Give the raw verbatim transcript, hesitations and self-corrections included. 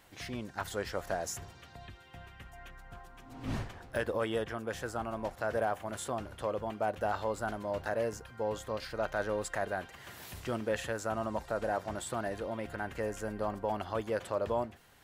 چین افزایش یافته است. ادعای جنبش زنان مقتدر افغانستان: طالبان بر ده ها زن معترض بازداشت شده تجاوز کردند. جنبش زنان مقتدر افغانستان ادعا می کنند که زندانبان‌های طالبان